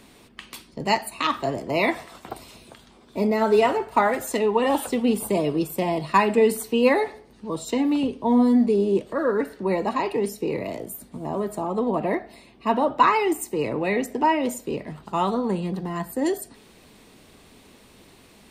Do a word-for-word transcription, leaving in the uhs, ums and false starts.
So that's half of it there. And now the other part, so what else did we say? We said hydrosphere. Well, show me on the Earth where the hydrosphere is. Well, it's all the water. How about biosphere? Where's the biosphere? All the land masses.